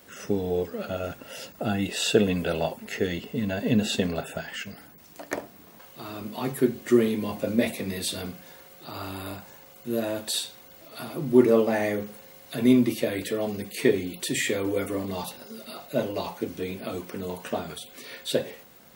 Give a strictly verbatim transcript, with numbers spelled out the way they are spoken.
for uh, a cylinder lock key in a, in a similar fashion. Um, I could dream up a mechanism uh, that uh, would allow an indicator on the key to show whether or not a lock had been open or closed. So